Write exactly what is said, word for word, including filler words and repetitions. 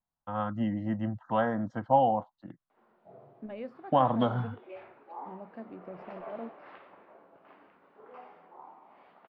uh, di, di influenze forti. Ma io sto Guarda, non ho capito, sei vero?